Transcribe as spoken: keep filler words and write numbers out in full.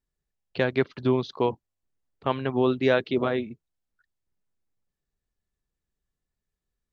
क्या गिफ्ट दूं उसको। तो हमने बोल दिया कि भाई